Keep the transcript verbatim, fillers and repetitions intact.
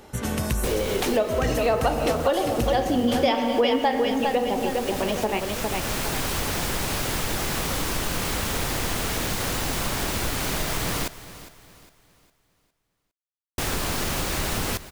Eh, lo cual que capaz que vos lo escuchás y ni te das cuenta al principio hasta que te pones a reír.